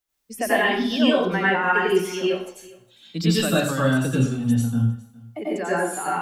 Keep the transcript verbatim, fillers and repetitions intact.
You said, said I'm healed. My body is healed. It just, just like for us because we miss them. It does suck.